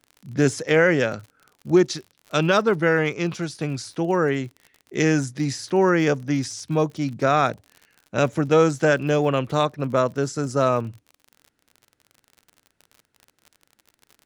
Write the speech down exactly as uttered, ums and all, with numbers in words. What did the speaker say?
this area, which another very interesting story is the story of the smoky god. Uh, for those that know what I'm talking about, this is um,